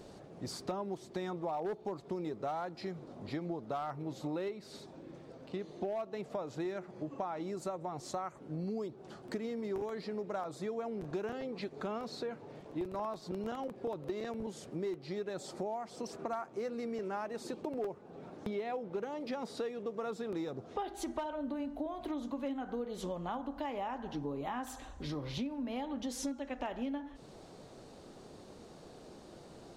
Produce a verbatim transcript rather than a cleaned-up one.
estamos tendo a oportunidade de mudarmos leis que podem fazer o país avançar muito. O crime hoje no Brasil é um grande câncer e nós não podemos medir esforços para eliminar esse tumor. E é o grande anseio do brasileiro. Participaram do encontro os governadores Ronaldo Caiado, de Goiás, Jorginho Melo, de Santa Catarina,